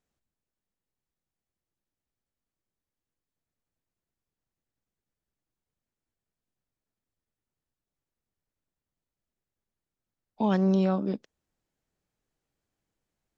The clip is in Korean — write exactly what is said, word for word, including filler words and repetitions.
어, 아니요.